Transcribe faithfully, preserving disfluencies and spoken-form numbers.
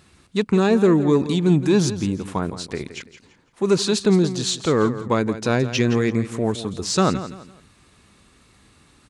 Yet neither will even this be the final stage, for the system is disturbed by the tide-generating force of the Sun.